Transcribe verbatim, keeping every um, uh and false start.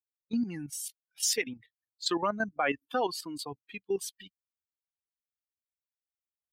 immense setting, surrounded by thousands of people speaking